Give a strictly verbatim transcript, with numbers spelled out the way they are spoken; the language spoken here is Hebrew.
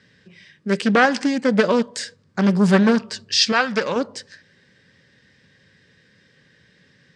וקיבלתי את הדעות המגוונות, שלל דעות